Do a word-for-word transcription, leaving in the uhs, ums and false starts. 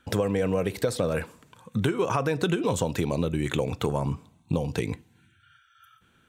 Det var mer än några riktiga sådana där. Du, hade inte du någon sån timma när du gick långt och vann någonting?